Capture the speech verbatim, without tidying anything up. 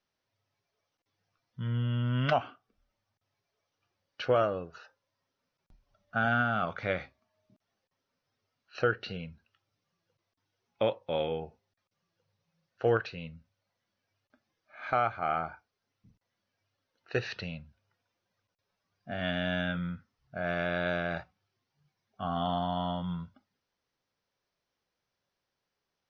Mwah. twelve. Ah, okay. thirteen. Uh-oh. fourteen. Ha ha. fifteen. Um, uh, um,